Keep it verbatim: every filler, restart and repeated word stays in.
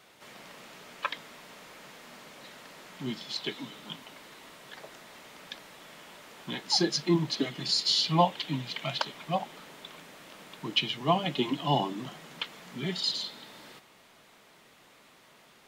with the stick movement. And it sits into this slot in this plastic block, which is riding on this